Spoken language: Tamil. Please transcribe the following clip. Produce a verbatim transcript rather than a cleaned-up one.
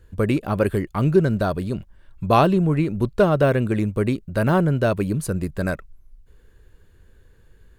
படி அவர்கள் அங்குநந்தாவையும், பாலி மொழி புத்த ஆதாரங்களின்படி தனானந்தாவையும் சந்தித்தனர்.